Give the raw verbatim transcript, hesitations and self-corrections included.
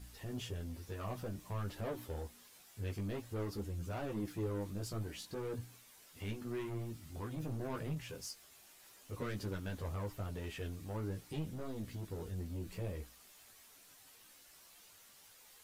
tensioned, they often aren't helpful, and they can make those with anxiety feel misunderstood, angry, or even more anxious. According to the Mental Health Foundation, more than eight million people in the U K